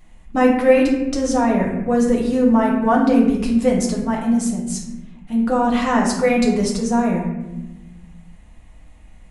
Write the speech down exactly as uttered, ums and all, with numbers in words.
My great desire was that you might one day be convinced of my innocence, and God has granted this desire.